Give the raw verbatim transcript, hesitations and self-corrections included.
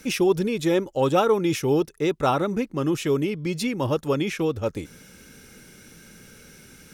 શોધની જેમ ઓજારોની શોધ એ પ્રારંભિક મનુષ્યોની બીજી મહત્ત્વની શોધ હતી.